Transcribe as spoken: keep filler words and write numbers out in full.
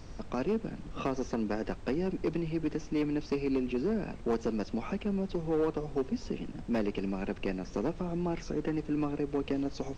قريبا، خاصة بعد قيام ابنه بتسليم نفسه للجزائر وتمت محاكمته ووضعه في السجن. ملك المغرب كان استضاف عمار سعيداني في المغرب، وكانت صحف